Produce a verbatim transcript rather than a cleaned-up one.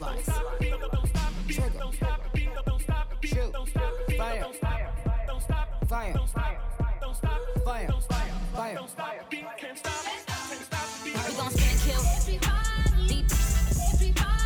Don't stop, beat, don't stop, beat, don't stop, beat, don't stop, beat, don't stop, beat, don't stop, don't stop, fire, don't stop, don't stop, fire, don't stop, fire, don't stop, beat, can't stop, can't stop, beat. We gon' spin and kill.